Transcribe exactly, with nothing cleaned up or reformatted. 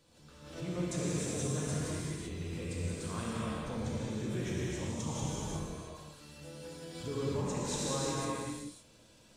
Human taste automatically indicating the time by pointing to divisions on top of them. The robotic scribe